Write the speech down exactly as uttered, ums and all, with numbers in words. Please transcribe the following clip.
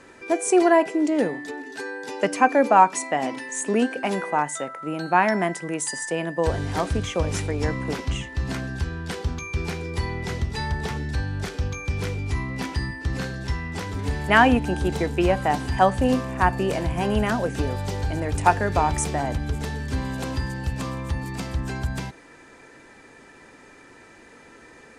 Let's see what I can do. The Tucker Box Bed, sleek and classic, the environmentally sustainable and healthy choice for your pooch. Now you can keep your B F F healthy, happy, and hanging out with you in their Tucker Box Bed.